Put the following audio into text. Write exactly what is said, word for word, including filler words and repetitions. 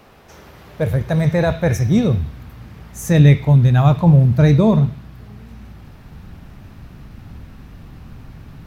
perfectamente era perseguido, se le condenaba como un traidor.